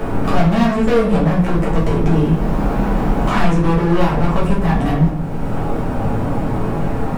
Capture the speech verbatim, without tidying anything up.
ก่อนหน้านี้ก็ยังเห็นท่านคือปกติดีใครจะไปรู้ล่ะว่าเขาคิดแบบนั้น